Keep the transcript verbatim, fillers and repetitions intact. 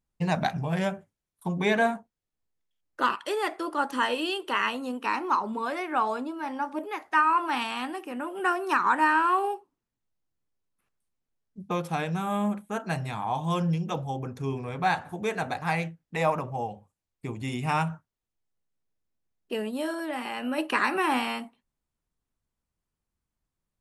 Thế là bạn mới ờ, không biết á. Có, ý là tôi có thấy cái những cái mẫu mới đấy rồi, nhưng mà nó vẫn là to mà, nó kiểu nó cũng đâu có nhỏ đâu. Tôi thấy nó rất là nhỏ hơn những đồng hồ bình thường rồi bạn. Không biết là bạn hay đeo đồng hồ kiểu gì ha? Kiểu như là mấy cái mà